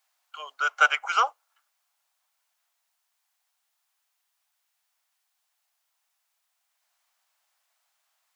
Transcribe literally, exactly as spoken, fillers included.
T'as des cousins?